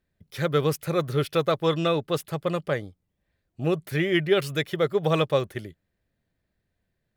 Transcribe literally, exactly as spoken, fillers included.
ଶିକ୍ଷା ବ୍ୟବସ୍ଥାର ଧୃଷ୍ଟତାପୂର୍ଣ୍ଣ ଉପସ୍ଥାପନ ପାଇଁ ମୁଁ "ଥ୍ରୀ ଇଡିୟଟ୍ସ" ଦେଖିବାକୁ ଭଲ ପାଉଥିଲି।